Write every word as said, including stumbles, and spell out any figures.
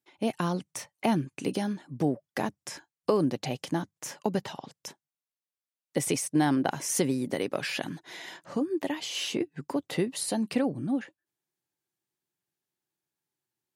är allt äntligen bokat, undertecknat och betalt. Det sistnämnda svider i börsen. hundratjugo tusen kronor.